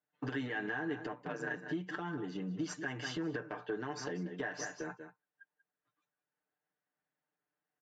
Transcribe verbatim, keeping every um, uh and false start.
Andriana n'étant pas un titre, mais une distinction d'appartenance à une caste.